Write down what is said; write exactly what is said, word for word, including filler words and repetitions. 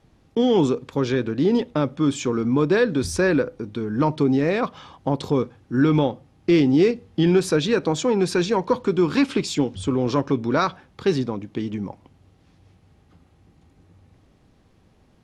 onze projets de ligne, un peu sur le modèle de celle de l'Antonnière, entre Le Mans et Aigné. Il ne s'agit, attention, il ne s'agit encore que de réflexion, selon Jean-Claude Boulard, président du Pays du Mans.